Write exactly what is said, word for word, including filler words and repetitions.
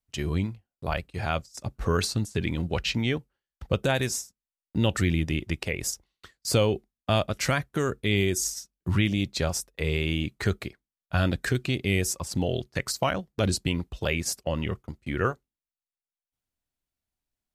doing, like you have a person sitting and watching you, but that is not really the, the case. So uh, a tracker is really just a cookie, and a cookie is a small text file that is being placed on your computer.